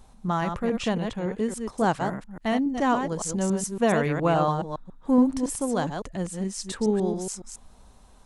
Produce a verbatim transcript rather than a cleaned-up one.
My progenitor is clever, and doubtless knows very well whom to select as his tools.